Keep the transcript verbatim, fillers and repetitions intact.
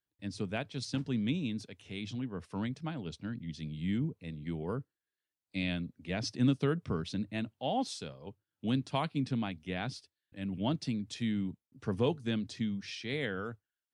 And so that just simply means occasionally referring to my listener using you and your and guest in the third person. And also when talking to my guest and wanting to provoke them to share